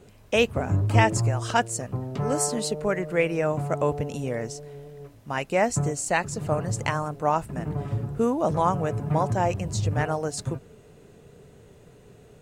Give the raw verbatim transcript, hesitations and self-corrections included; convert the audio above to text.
A C R A, Catskill, Hudson, listener-supported radio for open ears. My guest is saxophonist Alan Brofman, who, along with multi-instrumentalist Cooper